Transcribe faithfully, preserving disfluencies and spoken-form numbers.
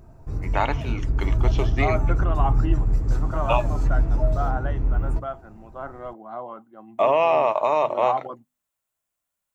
انت عارف ال- القصص دي اه انت- الفكره العقيمه الفكره اه العقيمه بتاعت لما بقى هلاقي ناس بقى في المدرج وهقعد جنبهم اه اه اه والعبط